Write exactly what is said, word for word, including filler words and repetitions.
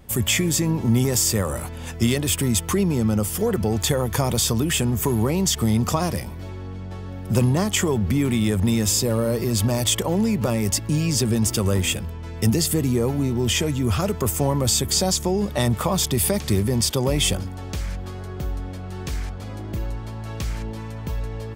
for choosing Niacera, the industry's premium and affordable terracotta solution for rain screen cladding. The natural beauty of Niacera is matched only by its ease of installation. In this video, we will show you how to perform a successful and cost-effective installation.